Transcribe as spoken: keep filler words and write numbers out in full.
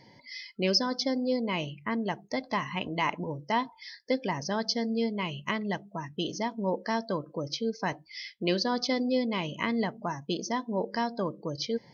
Nếu do chân như này an lập tất cả hạnh đại Bồ Tát, tức là do chân như này an lập quả vị giác ngộ cao tột của chư Phật. Nếu do chân như này an lập quả vị giác ngộ cao tột của chư Phật,